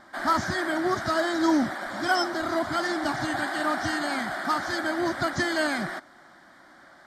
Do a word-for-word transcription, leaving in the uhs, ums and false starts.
Así me gusta, Edu. Grande Rocalinda, sí te quiero, Chile. Así me gusta, Chile.